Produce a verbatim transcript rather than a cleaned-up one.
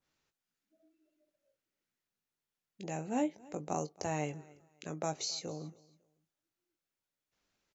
давай поболтаем обо всем